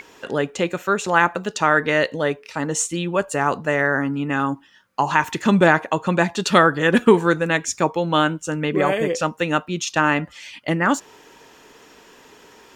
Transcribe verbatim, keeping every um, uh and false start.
like take a first lap of the Target, like kind of see what's out there. And, you know, I'll have to come back. I'll come back to Target over the next couple months and maybe right. I'll pick something up each time. And now